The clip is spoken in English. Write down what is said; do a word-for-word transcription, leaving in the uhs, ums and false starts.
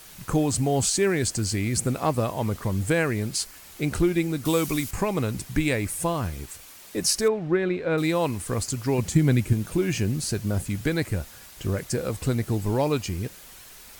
cause more serious disease than other Omicron variants, including the globally prominent B A five. It's still really early on for us to draw too many conclusions, said Matthew Binnicker, Director of Clinical Virology.